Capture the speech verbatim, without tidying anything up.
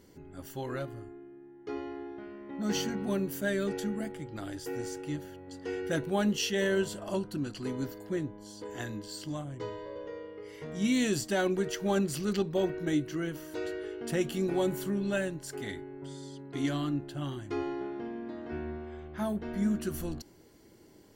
forever. Nor should one fail to recognize this gift that one shares ultimately with quince and slime. Years down which one's little boat may drift, taking one through landscapes beyond time. How beautiful